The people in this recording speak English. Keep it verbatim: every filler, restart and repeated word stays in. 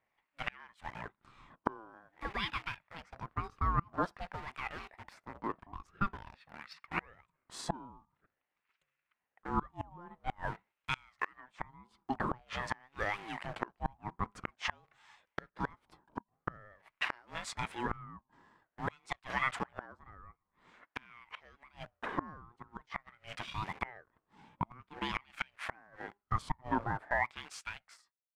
If you winds up to one hundred twenty miles an hour, and how many pounds of return you need to hold it down. And that can be anything from a small amount of hurricane stakes